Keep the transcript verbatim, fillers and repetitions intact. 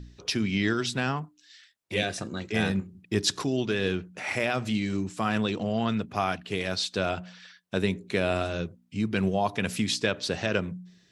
two years now. Yeah, and, something like that. And it's cool to have you finally on the podcast. Uh, I think uh, you've been walking a few steps ahead of